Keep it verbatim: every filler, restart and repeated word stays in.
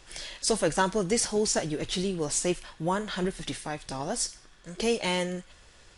So for example, this whole set you actually will save one hundred fifty-five dollars. Okay, and